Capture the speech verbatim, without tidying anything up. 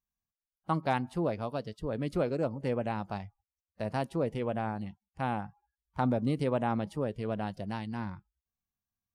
ต้องการช่วยเขาก็จะช่วยไม่ช่วยก็เรื่องของเทวดาไปแต่ถ้าช่วยเทวดาเนี่ยถ้าทำแบบนี้เทวดามาช่วยเทวดาจะได้หน้า